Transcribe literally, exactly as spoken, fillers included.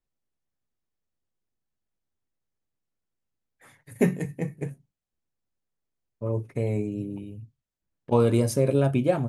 Ok. Podría ser la pijama.